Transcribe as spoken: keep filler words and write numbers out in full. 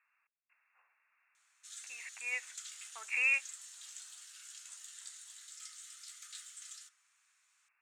Кис-кис, молчи.